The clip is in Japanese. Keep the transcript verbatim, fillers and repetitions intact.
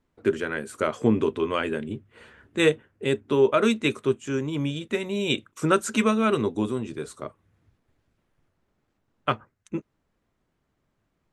ってるじゃないですか、本土との間に。で、えっと、歩いていく途中に右手に船着き場があるのご存知ですか？あ、